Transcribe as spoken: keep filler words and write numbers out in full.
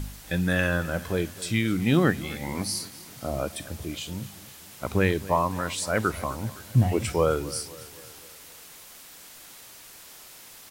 And then I played two newer games uh, to completion. I played Bomb Rush Cyberpunk, nice. which was